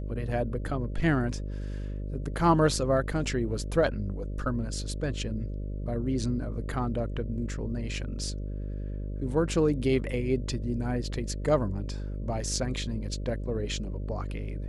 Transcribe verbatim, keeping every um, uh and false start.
when it had become apparent that the commerce of our country was threatened with permanent suspension by reason of the conduct of neutral nations, who virtually gave aid to the United States government by sanctioning its declaration of a blockade.